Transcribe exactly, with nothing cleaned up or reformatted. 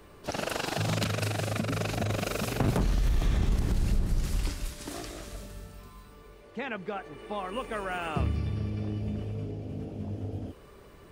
Can't have gotten far. Look around.